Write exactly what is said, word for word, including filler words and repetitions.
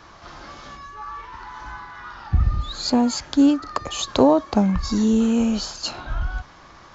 со скидкой что там есть